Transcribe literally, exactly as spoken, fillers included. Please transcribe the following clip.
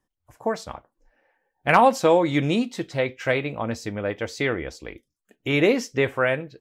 Of course not. And also, you need to take trading on a simulator seriously. It is different